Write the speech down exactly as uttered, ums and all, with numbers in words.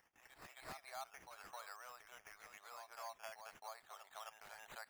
You can see the optic was quite a really good, really, really good all-pack light coming up to the intersection.